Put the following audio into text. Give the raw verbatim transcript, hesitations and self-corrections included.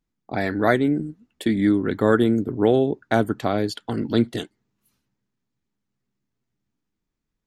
I am writing to you regarding the role advertised on LinkedIn.